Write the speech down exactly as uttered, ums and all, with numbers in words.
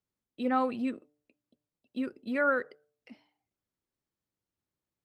you know, you you you're